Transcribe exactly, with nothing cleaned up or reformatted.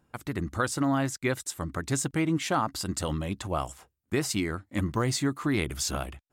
Crafted in personalized gifts from participating shops until May twelfth. This year, embrace your creative side.